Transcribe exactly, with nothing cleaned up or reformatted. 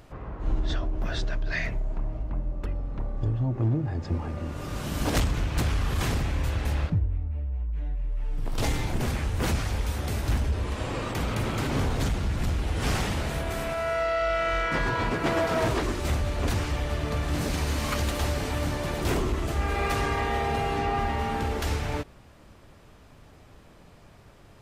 So what's the plan? There's hoping you had some ideas.